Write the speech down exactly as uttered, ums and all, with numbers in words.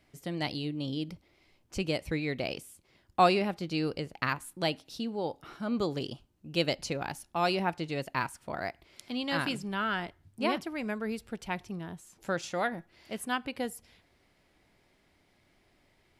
wisdom that you need to get through your days. All you have to do is ask. Like, he will humbly give it to us. All you have to do is ask for it. And you know, um, if he's not, yeah. you have to remember he's protecting us. For sure. It's not because